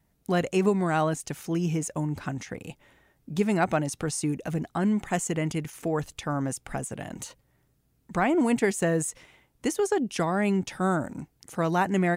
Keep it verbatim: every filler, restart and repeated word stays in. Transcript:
led Evo Morales to flee his own country, giving up on his pursuit of an unprecedented fourth term as president. Brian Winter says this was a jarring turn for a Latin American